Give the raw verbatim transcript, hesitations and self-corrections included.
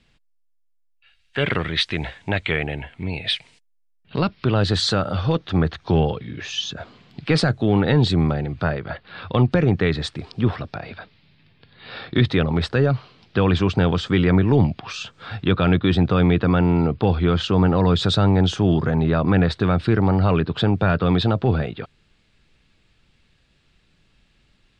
Terroristin näköinen mies. Lappilaisessa Hotmet K Y:ssä kesäkuun ensimmäinen päivä on perinteisesti juhlapäivä. Yhtiönomistaja, teollisuusneuvos Viljami Lumpus, joka nykyisin toimii tämän Pohjois-Suomen oloissa sangen suuren ja menestyvän firman hallituksen päätoimisena puheenjohtajana.